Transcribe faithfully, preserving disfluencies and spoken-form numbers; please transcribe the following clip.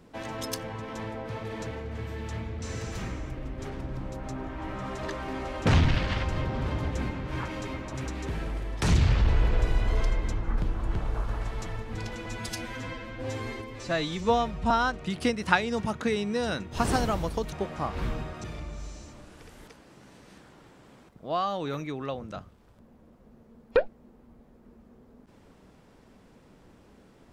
자, 이번 판 빅캔디 다이노파크에 있는 화산을 한번 터트 폭파. 와우, 연기 올라온다.